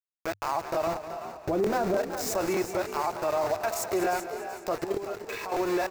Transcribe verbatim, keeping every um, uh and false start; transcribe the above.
من عثرة ولماذا الصليب من عثرة، وأسئلة تدور حول